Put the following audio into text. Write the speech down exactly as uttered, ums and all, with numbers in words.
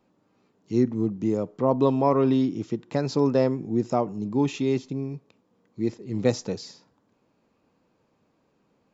it would be a problem morally if it cancelled them without negotiating with investors